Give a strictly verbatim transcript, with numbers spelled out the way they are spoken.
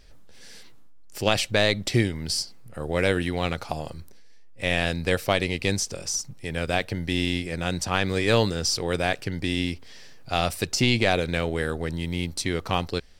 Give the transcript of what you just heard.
flesh bag tombs or whatever you want to call them. And they're fighting against us. You know, that can be an untimely illness, or that can be uh, fatigue out of nowhere when you need to accomplish